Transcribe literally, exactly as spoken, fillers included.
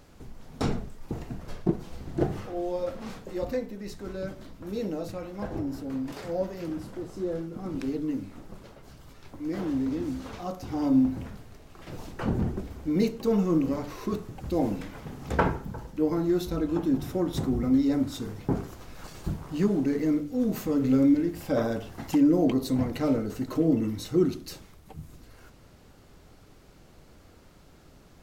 Och jag tänkte vi skulle minnas Harry Martinsson av en speciell anledning. Nämligen att han nittonhundrasjutton, då han just hade gått ut folkskolan i Jämshög, gjorde en oförglömlig färd till något som han kallade för Konungshult.